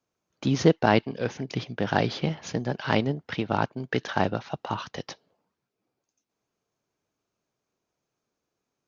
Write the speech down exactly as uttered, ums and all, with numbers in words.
Diese beiden öffentlichen Bereiche sind an einen privaten Betreiber verpachtet.